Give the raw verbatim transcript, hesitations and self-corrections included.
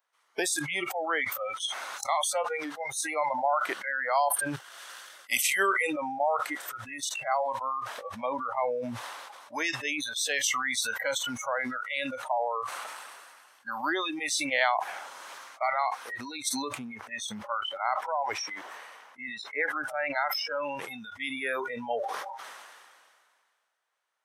This is a beautiful rig, folks. Not something you're going to see on the market very often. If you're in the market for this caliber of motorhome with these accessories, the custom trailer and the car, you're really missing out by not at least looking at this in person. I promise you, it is everything I've shown in the video and more.